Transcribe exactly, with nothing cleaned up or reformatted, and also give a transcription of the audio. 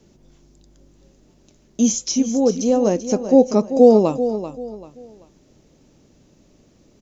из чего делается кока кола